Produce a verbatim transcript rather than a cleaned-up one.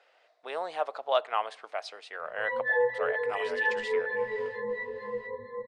We only have a couple economics professors here, or a couple, sorry, economics teachers here.